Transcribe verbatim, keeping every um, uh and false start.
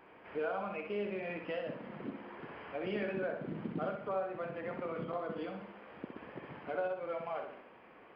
விடாமல் நிக்கையை நினைக்க நிறைய எழுதுற மரத்வாதி பஞ்சகம்ன்ற ஒரு ஸ்லோகத்தையும் நடாதுரம்மாள்